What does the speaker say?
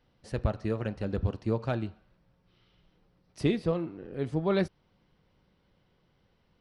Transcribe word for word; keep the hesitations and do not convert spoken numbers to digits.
este partido frente al Deportivo Cali. Sí, son, el fútbol es